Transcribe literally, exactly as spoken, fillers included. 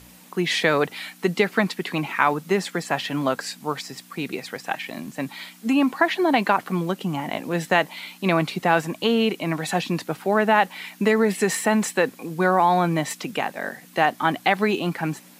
showed the difference between how this recession looks versus previous recessions. And the impression that I got from looking at it was that, you know, in two thousand eight, in recessions before that, there was this sense that we're all in this together, that on every income